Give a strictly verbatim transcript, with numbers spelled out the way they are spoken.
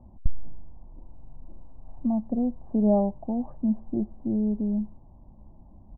смотреть сериал кухня все серии